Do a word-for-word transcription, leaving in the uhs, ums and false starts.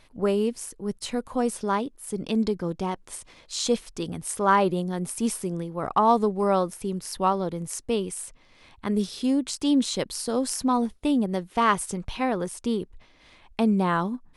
Waves with turquoise lights and indigo depths, shifting and sliding unceasingly where all the world seemed swallowed in space, and the huge steamship so small a thing in the vast and perilous deep. And now